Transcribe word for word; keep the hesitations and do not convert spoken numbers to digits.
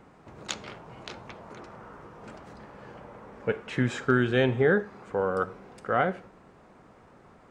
Put two screws in here for our drive.